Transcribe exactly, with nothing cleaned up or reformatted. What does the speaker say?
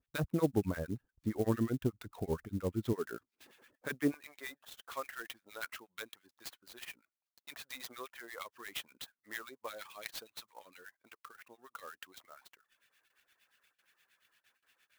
That nobleman, the ornament of the court and of his order, had been engaged, contrary to the natural bent of his disposition, into these military operations merely by a high sense of honour and a personal regard to his master.